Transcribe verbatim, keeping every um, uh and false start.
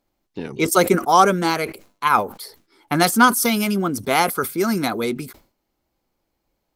Yeah. It's like an automatic out. And that's not saying anyone's bad for feeling that way, because